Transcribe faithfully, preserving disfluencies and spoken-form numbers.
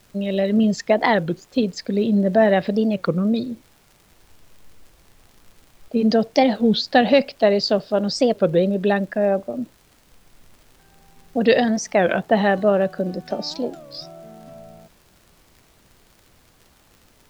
eller minskad arbetstid skulle innebära för din ekonomi. Din dotter hostar högt där i soffan och ser på dig med blanka ögon. Och du önskar att det här bara kunde ta slut.